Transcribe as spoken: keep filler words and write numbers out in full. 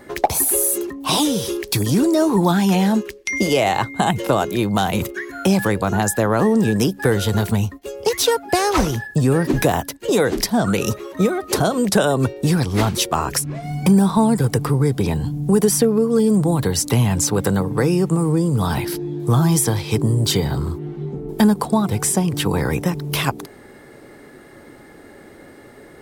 Psst. Hey, do you know who I am? Yeah, I thought you might. Everyone has their own unique version of me. It's your belly, your gut, your tummy, your tum-tum, your lunchbox. In the heart of the Caribbean, where the cerulean waters dance with an array of marine life, lies a hidden gem, an aquatic sanctuary that kept